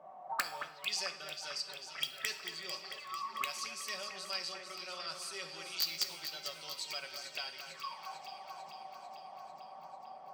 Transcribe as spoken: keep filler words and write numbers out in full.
Visitantes com Pipeto Viola. E assim encerramos mais um programa Acervo Origens, convidando a todos para visitarem